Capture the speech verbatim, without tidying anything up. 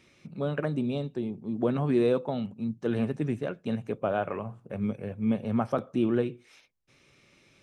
buen rendimiento y, y buenos videos con inteligencia artificial, tienes que pagarlos. Es, es, es más factible y,